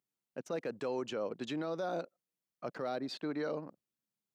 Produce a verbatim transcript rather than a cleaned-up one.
It's like a dojo. Did you know that? A karate studio?